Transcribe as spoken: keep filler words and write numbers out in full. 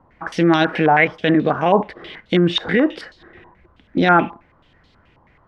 maximal vielleicht, wenn überhaupt, im Schritt, ja,